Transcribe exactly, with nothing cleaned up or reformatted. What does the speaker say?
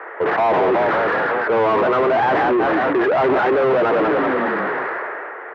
problem. So, um, and I'm going to ask you, I, I know that I'm going to